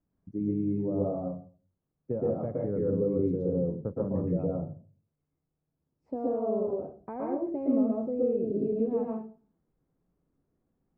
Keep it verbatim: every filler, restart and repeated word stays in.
do you, uh, to affect your ability to perform your job? So I would say mostly you do have